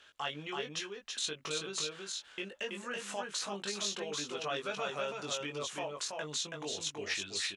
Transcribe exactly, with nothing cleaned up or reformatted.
I knew it, I knew it, said Clovis. Said Clovis. In every, in every fox hunting story that I've ever heard, there's been a fox and some gorse bushes.